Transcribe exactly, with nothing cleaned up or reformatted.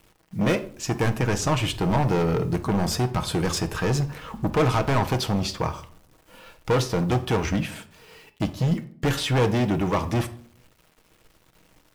Mais c'était intéressant justement de, de commencer par ce verset treize, où Paul rappelle en fait son histoire. Paul, c'est un docteur juif, et qui, persuadé de devoir dé-